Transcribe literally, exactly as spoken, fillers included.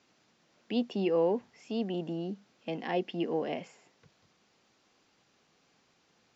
B T O C B D and I P O S